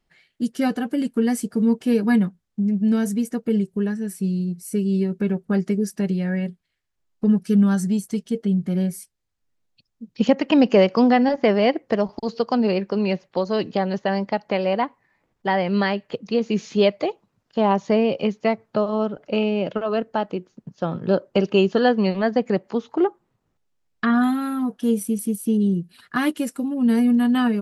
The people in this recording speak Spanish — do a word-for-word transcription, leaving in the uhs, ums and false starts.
¿Y qué otra película así como que, bueno, no has visto películas así seguido, pero cuál te gustaría ver como que no has visto y que te interese? Fíjate que me quedé con ganas de ver, pero justo cuando iba a ir con mi esposo ya no estaba en cartelera, la de Mike diecisiete que hace este actor eh, Robert Pattinson, lo- el que hizo las mismas de Crepúsculo. Ah, ok, sí, sí, sí. Ay, que es como una de una nave,